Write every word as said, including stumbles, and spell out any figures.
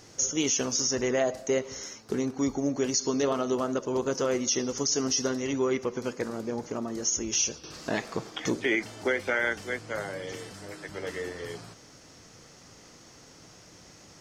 Striscia, non so se le lette, quello in cui comunque rispondeva a una domanda provocatoria dicendo forse non ci danno i rigori proprio perché non abbiamo più la maglia a strisce. Ecco, tu. Sì, questa, questa, è, questa è quella che